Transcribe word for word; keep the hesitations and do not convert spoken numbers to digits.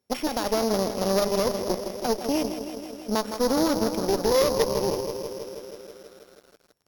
احنا بعدين نولد اكيد مفروض ببلاد